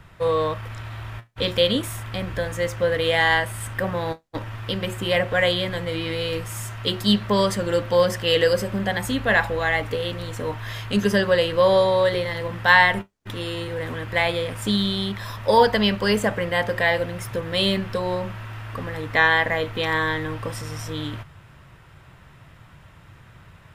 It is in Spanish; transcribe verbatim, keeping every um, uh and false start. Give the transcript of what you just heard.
el tenis, entonces podrías como investigar por ahí en donde vives equipos o grupos que luego se juntan así para jugar al tenis o incluso al voleibol en algún parque o en alguna playa y así. O también puedes aprender a tocar algún instrumento como la guitarra, el piano, cosas así.